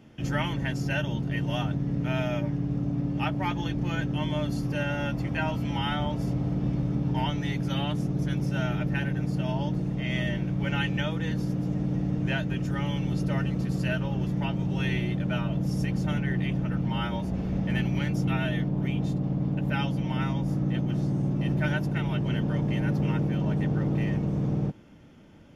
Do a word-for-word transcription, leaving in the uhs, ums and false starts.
The drone has settled a lot. Uh, I probably put almost uh, two thousand miles on the exhaust since uh, I've had it installed, and when I noticed that the drone was starting to settle was probably about six hundred, eight hundred miles, and then once I reached a thousand miles, it was it, that's kind of like when it broke in. That's when I feel like it broke in.